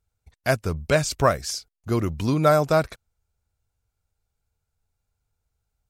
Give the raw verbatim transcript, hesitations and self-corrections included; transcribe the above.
at the best price. Go to Blue Nile dot com.